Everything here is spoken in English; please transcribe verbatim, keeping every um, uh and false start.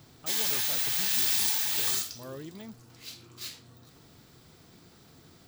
I wonder if I could meet with you, say, tomorrow evening?